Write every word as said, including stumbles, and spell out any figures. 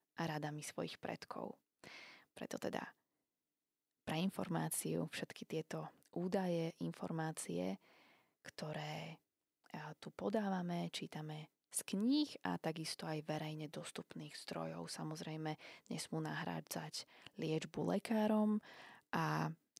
a radami svojich predkov. Preto teda pre informáciu všetky tieto údaje, informácie, ktoré tu podávame, čítame z kníh a takisto aj verejne dostupných zdrojov. Samozrejme nesmú nahrádzať liečbu lekárom a